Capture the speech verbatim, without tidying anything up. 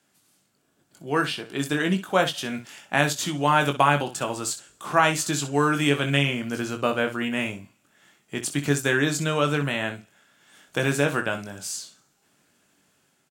Worship. Is there any question as to why the Bible tells us Christ is worthy of a name that is above every name? It's because there is no other man that has ever done this.